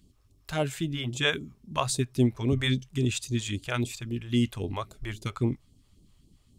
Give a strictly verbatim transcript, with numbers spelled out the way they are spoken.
terfi deyince bahsettiğim konu bir geliştiriciyken işte bir lead olmak, bir takım